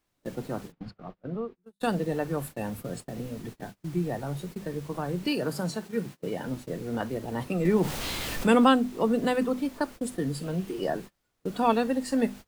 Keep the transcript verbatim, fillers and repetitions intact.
på teatervetenskapen. Då, då sönderdelar vi ofta en föreställning i olika delar och så tittar vi på varje del och sen sätter vi ihop det igen och ser hur de här delarna hänger ihop. Men om man, om, när vi då tittar på kostym som en del, då talar vi liksom mycket